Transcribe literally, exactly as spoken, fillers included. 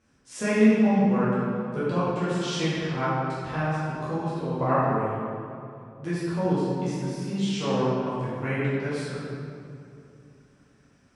Sailing homeward, the doctor's ship had to pass the coast of Barbary. This coast is the seashore of the Great Desert.